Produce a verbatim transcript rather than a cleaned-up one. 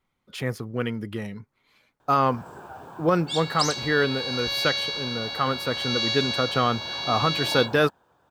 chance of winning the game. Um, one one comment here in the in the section in the comment section that we didn't touch on. Uh, Hunter said Des